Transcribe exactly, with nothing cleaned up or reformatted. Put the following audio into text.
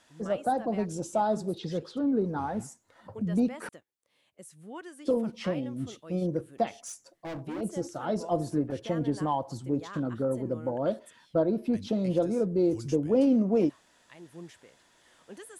is a type of exercise which is extremely nice because no change in the text of the exercise. Obviously, the change is not switching a girl with a boy, but if you change a little bit the way in which